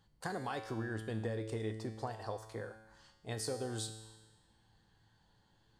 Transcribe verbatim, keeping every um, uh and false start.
Kind of my career has been dedicated to plant healthcare. And so there's